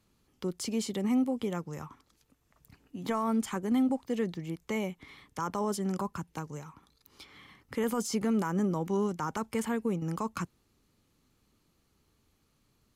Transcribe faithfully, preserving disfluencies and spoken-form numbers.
놓치기 싫은 행복이라고요. 이런 작은 행복들을 누릴 때 나다워지는 것 같다고요. 그래서 지금 나는 너무 나답게 살고 있는 것 같